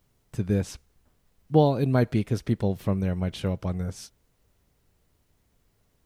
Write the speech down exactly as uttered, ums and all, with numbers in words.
to this. Well, it might be because people from there might show up on this.